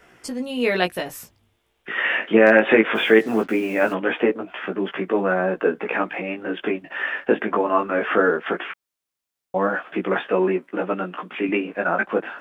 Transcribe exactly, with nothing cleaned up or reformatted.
to the new year like this? Yeah, I'd say frustrating would be an understatement for those people. Uh, the the campaign has been has been going on now for for more. People are still living in completely inadequate